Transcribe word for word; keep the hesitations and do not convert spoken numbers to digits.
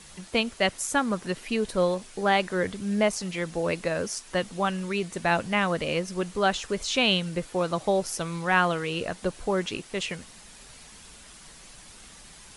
think that some of the futile, laggard messenger boy ghosts that one reads about nowadays would blush with shame before the wholesome raillery of the porgy fisherman.